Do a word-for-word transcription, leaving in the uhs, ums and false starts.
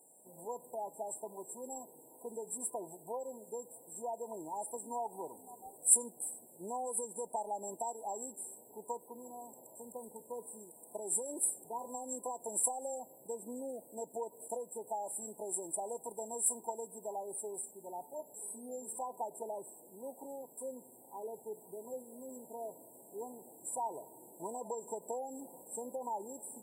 vot pe această moțiune când există vorum, deci ziua de mâine. Astăzi nu au vorum. Sunt nouăzeci de parlamentari aici, cu tot cu mine, suntem cu toții prezenți, dar n-am intrat în sală, deci nu ne pot trece ca fiind prezenți. Alături de noi sunt colegii de la S S și de la P O P și ei fac același lucru, sunt alături de noi, nu intră în sală. Nu ne boicotăm, suntem aici.